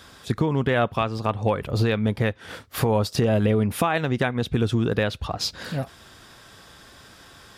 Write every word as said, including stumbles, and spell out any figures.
F C K nu, det er at presses ret højt, og så at man kan få os til at lave en fejl, når vi er i gang med at spille os ud af deres pres. Ja.